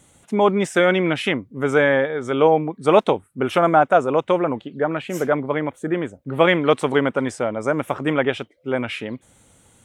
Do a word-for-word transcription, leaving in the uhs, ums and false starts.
מאוד ניסיון עם נשים, וזה זה לא, זה לא טוב, בלשון המעטה זה לא טוב לנו, כי גם נשים וגם גברים מפסידים מזה. גברים לא צוברים את הניסיון הזה, מפחדים לגשת לנשים.